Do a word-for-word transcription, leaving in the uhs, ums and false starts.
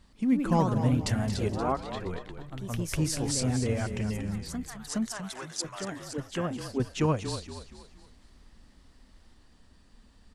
He recalled the many times he had walked to it on peaceful Sunday afternoons, sometimes with Joyce. With Joyce.